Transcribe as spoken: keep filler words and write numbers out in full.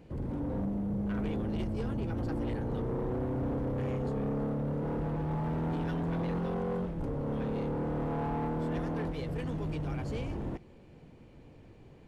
Abrimos dirección y vamos acelerando. Eso es. Y vamos cambiando. Muy bien. Pues levanto el pie, freno un poquito ahora sí.